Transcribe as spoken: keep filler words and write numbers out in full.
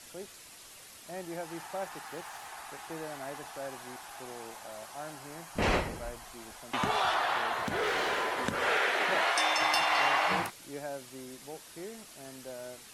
Sweet. And you have these plastic bits that fit on either side of each little uh, arm here. Provides you with some. You have the bolts here, and uh,